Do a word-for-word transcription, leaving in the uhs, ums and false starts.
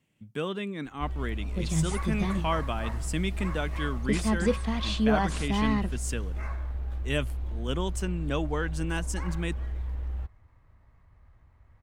Building and operating a silicon carbide semiconductor research and fabrication facility. If little to no words in that sentence made